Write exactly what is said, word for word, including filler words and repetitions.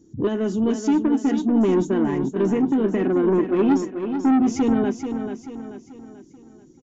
La desolació que en certs moments de l'any presenta la terra del meu país condiciona la